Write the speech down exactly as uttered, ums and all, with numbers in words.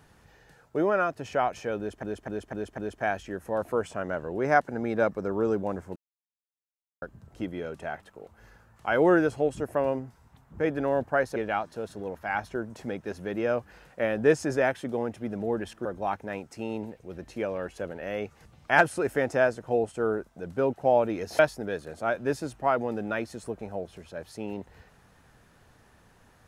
We went out to SHOT Show this, this, this, this, this past year for our first time ever. We happened to meet up with a really wonderful K V O Tactical. I ordered this holster from him, paid the normal price to get it out to us a little faster to make this video. And this is actually going to be the more discreet Glock nineteen with a T L R seven A. Absolutely fantastic holster. The build quality is best in the business. I, this is probably one of the nicest looking holsters I've seen.